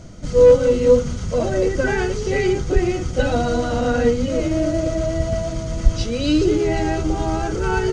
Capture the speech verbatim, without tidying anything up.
Ой, та ще й питає, чи є мораль